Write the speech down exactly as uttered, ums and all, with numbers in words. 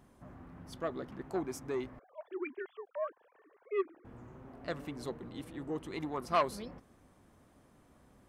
It's probably like the coldest day. Everything is open. If you go to anyone's house,